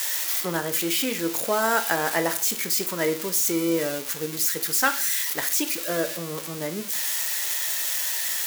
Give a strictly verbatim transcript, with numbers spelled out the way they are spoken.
On a réfléchi, je crois, à, à l'article aussi qu'on allait poster euh, pour illustrer tout ça. L'article, euh, on, on a mis